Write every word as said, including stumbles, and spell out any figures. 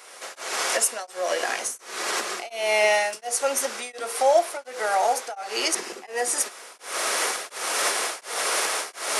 It smells really nice. And this one's the Beautiful for the girls, doggies. And this is